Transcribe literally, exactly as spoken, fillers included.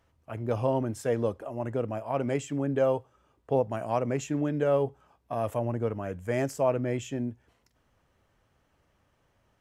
I can go home and say, look, I want to go to my automation window, pull up my automation window. Uh, if I want to go to my advanced automation,